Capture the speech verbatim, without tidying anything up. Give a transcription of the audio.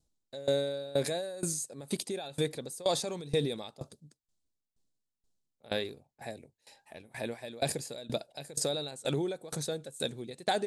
آه غاز ما في كتير على فكرة، بس هو اشهرهم الهيليوم اعتقد. ايوه حلو. حلو حلو حلو، اخر سؤال بقى، اخر سؤال انا هساله لك واخر سؤال انت تساله لي، هتتعادل